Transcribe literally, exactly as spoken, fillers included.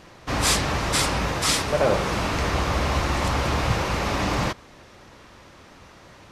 Bắt đầu.